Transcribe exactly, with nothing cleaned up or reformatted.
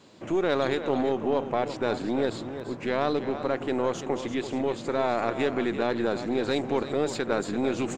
Ela retomou boa parte das linhas, o diálogo para que nós conseguíssemos mostrar a viabilidade das linhas, a importância das linhas, o